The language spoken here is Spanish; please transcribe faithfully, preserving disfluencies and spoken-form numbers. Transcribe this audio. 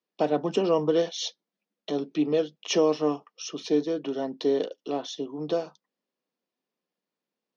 Para muchos hombres, el primer chorro sucede durante la segunda